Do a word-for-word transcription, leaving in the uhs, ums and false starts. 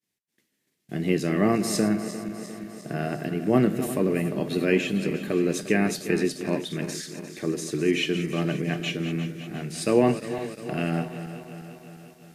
And here's our answer. Uh, any one of the following observations of a colourless gas fizzes, pops, makes colourless solution, violent reaction, and so on. Uh,